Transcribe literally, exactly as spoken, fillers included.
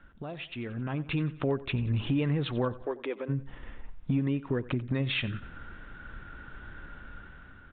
Last year, in nineteen fourteen, he and his work were given unique recognition.